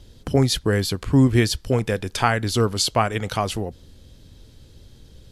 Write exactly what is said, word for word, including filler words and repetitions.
point spreads to prove his point that the Tide deserve a spot in the college football